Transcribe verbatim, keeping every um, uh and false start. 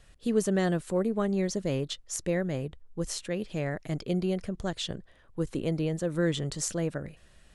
He was a man of forty-one years of age, spare-made, with straight hair and Indian complexion, with the Indians' aversion to slavery.